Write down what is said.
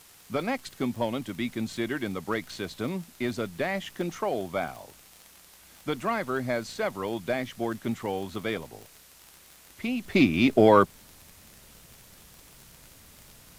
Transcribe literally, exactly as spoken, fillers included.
The next component to be considered in the brake system is a dash control valve. The driver has several dashboard controls available. P P, or